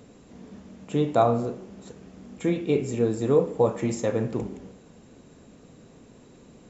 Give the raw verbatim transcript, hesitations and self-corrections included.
three thousand three eight zero zero four three seven two